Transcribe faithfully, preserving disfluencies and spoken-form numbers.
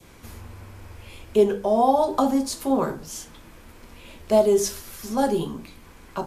in all of its forms that is flooding a